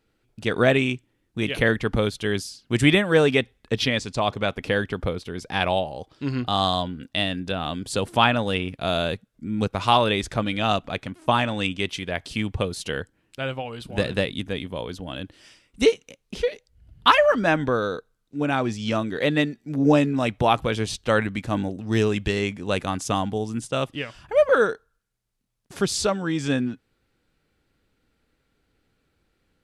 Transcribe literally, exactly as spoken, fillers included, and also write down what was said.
get ready. We had yeah. character posters, which we didn't really get a chance to talk about the character posters at all. Mm-hmm. Um, and um, so finally, uh, with the holidays coming up, I can finally get you that Q poster that I've always wanted. That that, you, that you've always wanted. Did, here, I remember when I was younger, and then when like Blockbuster started to become really big, like ensembles and stuff. Yeah, I remember for some reason.